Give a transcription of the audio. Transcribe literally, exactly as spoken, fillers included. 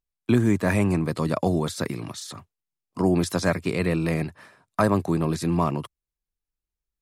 Lyhyitä hengenvetoja ohuessa ilmassa. Ruumista särki edelleen, aivan kuin olisin maannut